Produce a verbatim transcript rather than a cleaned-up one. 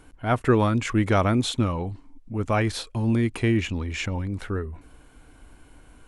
After lunch, we got on snow, with ice only occasionally showing through.